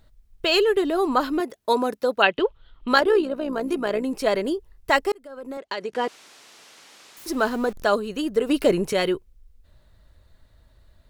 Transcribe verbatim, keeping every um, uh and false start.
పేలుడులో మహ్మద్ ఒమర్తో పాటు మరో ఇరవై మంది మరణించారని తఖర్ గవర్నర్ అధికారి ముఫద్దల్ మహ్మద్ తౌహిదీ ధృవీకరించారు.